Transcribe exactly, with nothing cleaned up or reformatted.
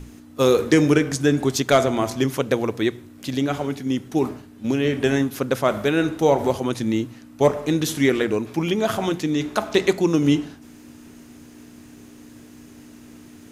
démb rek gis nañ ko ci Casamance li mu fa développé yëpp ci li nga xamante ni pôle mu ne danañ fa defaat beneen port boo xamante ni port industriel lay doon pour li nga xamante ni capter économie